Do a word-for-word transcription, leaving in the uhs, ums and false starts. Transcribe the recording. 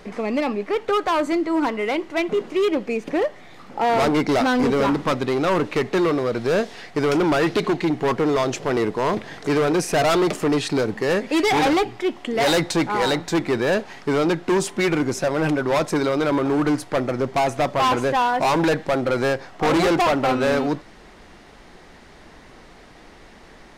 இதுக்கு வந்து நமக்கு two thousand two hundred twenty-three rupeesக்கு வாங்கிக்கலாம். இது வந்து பாத்தீங்கன்னா ஒரு கெட்டில் ஒன்னு வருது. இது வந்து மல்டி குக்கிங் போர்ட்டல் லான்ச் பண்ணிருக்கோம். இது வந்து செராமிக் ஃபினிஷ்ல இருக்கு. இது எலக்ட்ரிக்ல எலக்ட்ரிக் எலக்ட்ரிக் இது இது வந்து two ஸ்பீட் இருக்கு. seven hundred watts. இதுல வந்து நம்ம நூடுல்ஸ் பண்றது, பாஸ்தா பண்றது, ஆம்லெட் பண்றது, பொரியல் பண்றது,